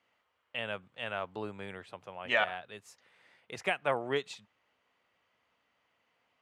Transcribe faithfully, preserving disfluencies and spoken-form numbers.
and a and a Blue Moon or something like yeah. that. It's it's got the rich